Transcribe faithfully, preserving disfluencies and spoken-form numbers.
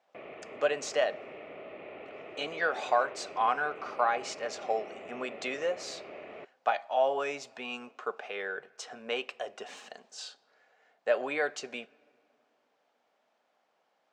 But instead, in your hearts, honor Christ as holy. And we do this by always being prepared to make a defense. That we are to be